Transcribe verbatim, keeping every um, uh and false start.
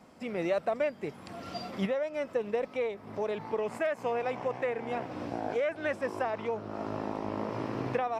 inmediatamente. Y deben entender que por el proceso de la hipotermia es necesario trabajar